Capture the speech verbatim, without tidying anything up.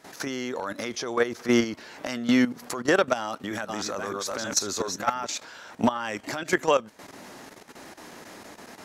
fee or an H O A fee, and you forget about you have these other expenses, or gosh, my country club